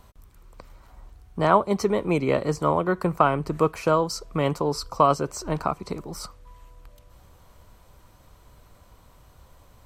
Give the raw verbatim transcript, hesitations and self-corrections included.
Now intimate media is no longer confined to bookshelves, mantels, closets, and coffee tables.